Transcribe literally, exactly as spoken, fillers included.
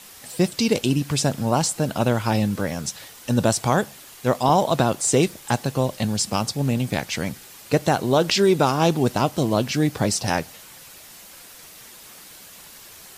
fifty to eighty percent less than other high-end brands. And the best part? They're all about safe, ethical, and responsible manufacturing. Get that luxury vibe without the luxury price tag.